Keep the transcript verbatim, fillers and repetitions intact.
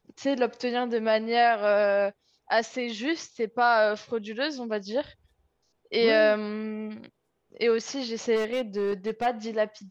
tu sais, l'obtenir de manière euh, assez juste et pas euh, frauduleuse, on va dire. Et, Oui. euh, et aussi, j'essaierai de ne pas dilapider